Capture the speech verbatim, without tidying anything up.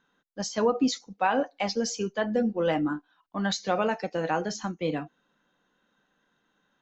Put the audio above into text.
La seu episcopal és la ciutat d'Angulema, on es troba la catedral de Sant Pere.